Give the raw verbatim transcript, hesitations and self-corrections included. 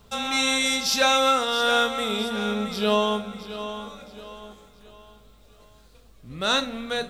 می شوم اینجا من به